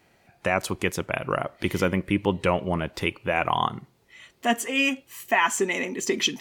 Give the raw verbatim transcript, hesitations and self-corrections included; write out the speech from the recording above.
That's what gets a bad rap, because I think people don't want to take that on. That's a fascinating distinction.